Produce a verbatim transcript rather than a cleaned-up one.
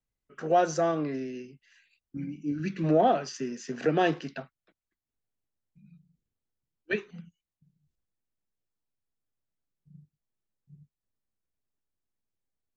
trois ans et, et huit mois, c'est c'est vraiment inquiétant. Oui,